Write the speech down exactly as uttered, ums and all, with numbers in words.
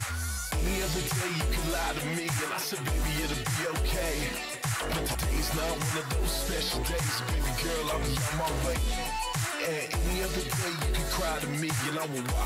The other day you could lie to me and I said, baby, it'll be okay. But today's not one of those special days, baby girl, I'll be on my way. And any other day you could cry to me and I will walk